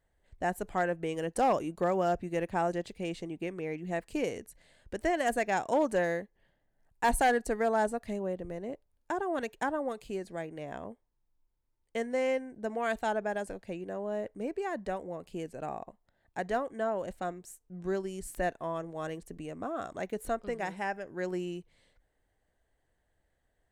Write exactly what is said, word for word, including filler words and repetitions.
That's a part of being an adult. You grow up, you get a college education, you get married, you have kids. But then as I got older, I started to realize, okay, wait a minute. I don't want to, I don't want kids right now. And then the more I thought about it, I was like, okay, you know what? Maybe I don't want kids at all. I don't know if I'm really set on wanting to be a mom. Like, it's something mm-hmm. I haven't really